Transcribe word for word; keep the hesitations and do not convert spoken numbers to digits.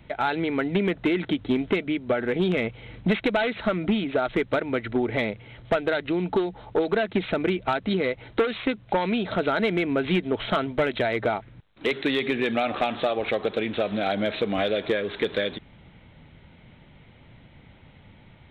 आलमी मंडी में तेल की कीमतें भी बढ़ रही हैं, जिसके बायस हम भी इजाफे पर मजबूर हैं। पंद्रह जून को ओगरा की समरी आती है तो इससे कौमी खजाने में मजीद नुकसान बढ़ जाएगा। एक तो ये कि इमरान खान साहब और शौकत तरीन साहब ने आई एम एफ से मुआहदा किया है, उसके तहत